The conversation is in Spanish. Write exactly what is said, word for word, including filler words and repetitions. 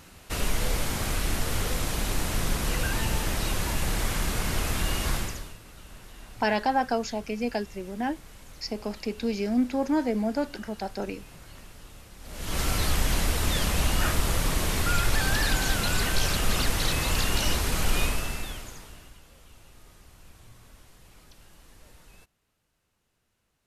Para cada causa que llega al tribunal, se constituye un turno de modo rotatorio.